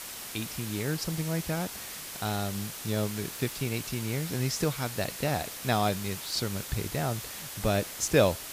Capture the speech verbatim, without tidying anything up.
eighteen years, something like that. Um, you know, fifteen, eighteen years, and they still have that debt. Now, I mean, it's certainly paid down, but still,